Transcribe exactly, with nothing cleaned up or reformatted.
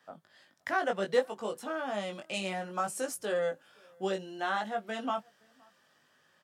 kind of a difficult time, and my sister would not have been my